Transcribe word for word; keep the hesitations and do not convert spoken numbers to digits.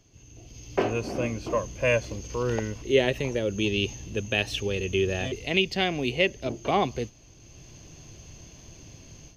for this thing to start passing through. Yeah, I think that would be the, the best way to do that. Anytime we hit a bump, it